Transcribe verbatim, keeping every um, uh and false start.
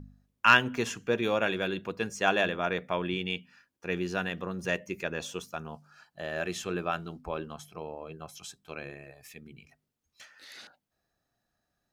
anche superiore a livello di potenziale alle varie Paolini, Trevisan e Bronzetti, che adesso stanno eh, risollevando un po' il nostro, il nostro settore femminile.